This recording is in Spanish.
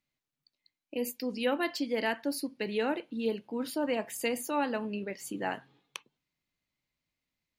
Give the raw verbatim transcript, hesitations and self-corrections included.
Estudió bachillerato superior y el curso de acceso a la universidad.